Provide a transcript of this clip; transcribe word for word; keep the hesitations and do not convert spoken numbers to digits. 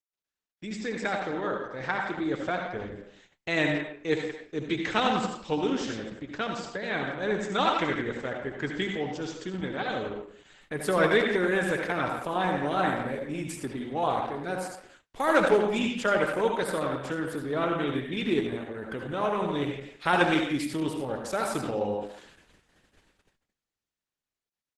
These things have to work. They have to be effective. And if it becomes pollution, if it becomes spam, then it's not going to be effective because people just tune it out. And so I think there is a kind of fine line that needs to be walked. And that's part of what we try to focus on in terms of the automated media network, of not only how to make these tools more accessible,